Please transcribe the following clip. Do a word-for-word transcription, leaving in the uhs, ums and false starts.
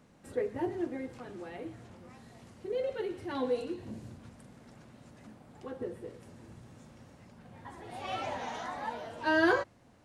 Straight that in a very fun way. Can anybody tell me what this is? A potato. Uh,